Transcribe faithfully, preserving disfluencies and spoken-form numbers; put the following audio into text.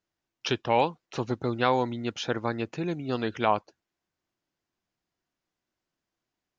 "Czy to, co wypełniało mi nieprzerwanie tyle minionych lat?"